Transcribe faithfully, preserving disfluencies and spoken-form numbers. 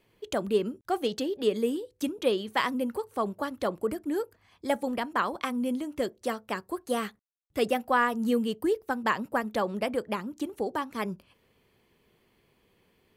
Trọng điểm có vị trí địa lý, chính trị và an ninh quốc phòng quan trọng của đất nước, là vùng đảm bảo an ninh lương thực cho cả quốc gia. Thời gian qua, nhiều nghị quyết văn bản quan trọng đã được Đảng, Chính phủ ban hành